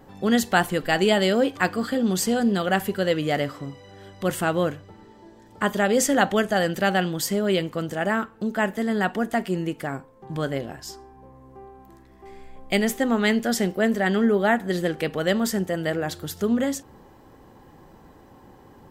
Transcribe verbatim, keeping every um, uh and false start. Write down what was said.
un espacio que a día de hoy acoge el Museo Etnográfico de Villarejo. Por favor, atraviese la puerta de entrada al museo y encontrará un cartel en la puerta que indica Bodegas. En este momento se encuentra en un lugar desde el que podemos entender las costumbres